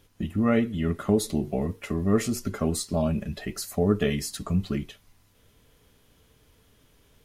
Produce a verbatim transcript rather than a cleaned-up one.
The Uraidgir Coastal Work traverses the coastline and takes four days to complete.